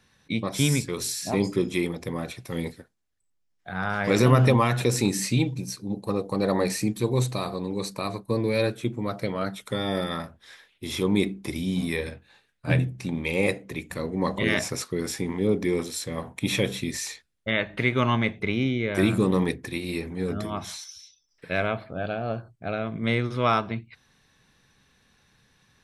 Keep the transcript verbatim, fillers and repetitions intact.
E Nossa, química. eu Nossa. sempre odiei matemática também, cara. Ah, eu Mas é não. matemática assim, simples. um, Quando, quando era mais simples, eu gostava. Eu não gostava quando era tipo matemática, geometria, aritmétrica, alguma coisa É, dessas coisas assim. Meu Deus do céu, que chatice. é, trigonometria. Trigonometria, meu Nossa, Deus. era, era, era meio zoado, hein?